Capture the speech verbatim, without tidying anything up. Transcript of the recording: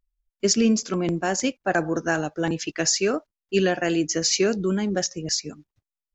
És l'instrument bàsic per abordar la planificació i la realització d'una investigació.